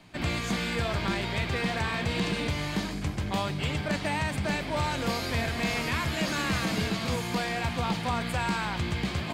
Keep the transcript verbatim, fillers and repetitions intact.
Amici ormai veterani, ogni pretesto è buono per menare le mani, il gruppo è la tua forza.